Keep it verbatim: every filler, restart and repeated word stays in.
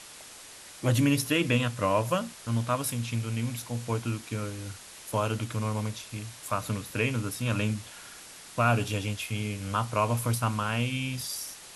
Eu administrei bem a prova, eu não estava sentindo nenhum desconforto do que eu, fora do que eu normalmente faço nos treinos, assim, além, claro, de a gente na prova forçar mais